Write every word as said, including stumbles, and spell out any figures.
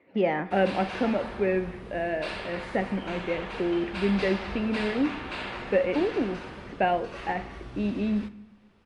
Yeah. Um, I've come up with uh, a segment idea called Window Scenery, but it's Ooh. spelled S E E